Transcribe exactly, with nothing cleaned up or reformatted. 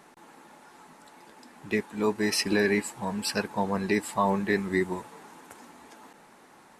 Diplobacillary forms are commonly found in vivo.